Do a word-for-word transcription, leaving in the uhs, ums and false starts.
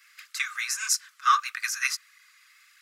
Two reasons, partly because of this